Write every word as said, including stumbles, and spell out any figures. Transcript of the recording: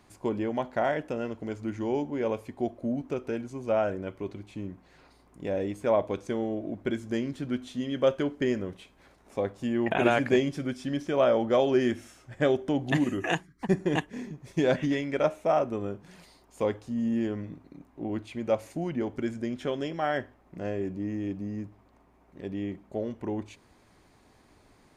escolher uma carta, né, no começo do jogo e ela fica oculta até eles usarem, né, pro outro time. E aí, sei lá, pode ser o, o presidente do time bater o pênalti. Só que o Caraca. presidente do time, sei lá, é o Gaules, é o Toguro. E aí é engraçado, né? Só que o time da Fúria, o presidente é o Neymar, né? Ele, ele, ele comprou o time.